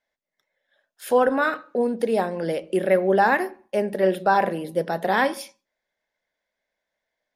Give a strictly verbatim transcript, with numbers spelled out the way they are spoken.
Forma un triangle irregular entre els barris de Patraix